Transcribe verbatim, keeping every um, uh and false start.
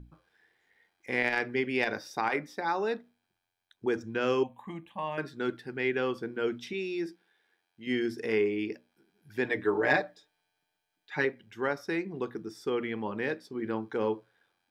and maybe add a side salad with no croutons, no tomatoes, and no cheese. Use a vinaigrette type dressing. Look at the sodium on it so we don't go